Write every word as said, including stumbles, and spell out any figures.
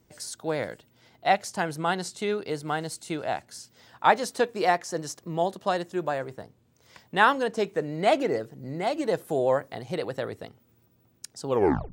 x squared. X times minus two is minus two x. I just took the x and just multiplied it through by everything. Now I'm going to take the negative, negative four, and hit it with everything. So what do we